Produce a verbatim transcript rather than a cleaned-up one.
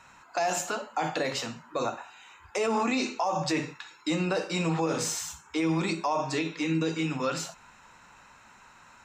काय असतं अट्रॅक्शन. बघा, every object in the inverse every object in the inverse